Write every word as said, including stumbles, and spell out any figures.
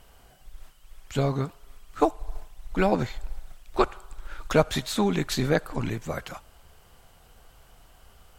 Sage, ja, glaube ich. Gut, klapp sie zu, leg sie weg und leb weiter.